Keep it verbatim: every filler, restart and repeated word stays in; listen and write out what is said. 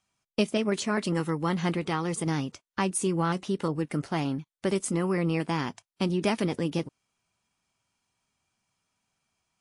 If they were charging over one hundred dollars a night, I'd see why people would complain, but it's nowhere near that, and you definitely get